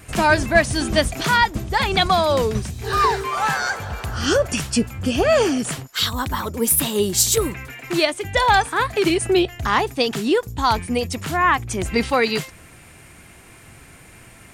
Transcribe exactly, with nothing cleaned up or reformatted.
Stars versus Despad Dynamos! How did you guess? How about we say shoot? Yes, it does. Huh? It is me. I think you Pogs need to practice before you...